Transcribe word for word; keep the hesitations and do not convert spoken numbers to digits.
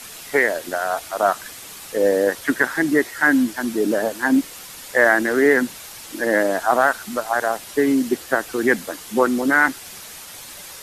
هەیە لە عێراق چونکە هەندێک هەند هەندێک لە هەند ئەیانەوێ عێراق بە ئاراستەی دیکتاتۆریەت بن بۆ نمونە